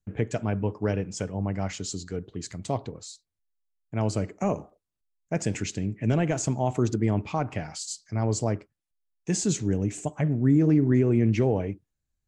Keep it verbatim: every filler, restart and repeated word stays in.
picked up my book, read it, and said, oh my gosh, this is good. Please come talk to us. And I was like, oh, that's interesting. And then I got some offers to be on podcasts. And I was like, this is really fun. I really, really enjoy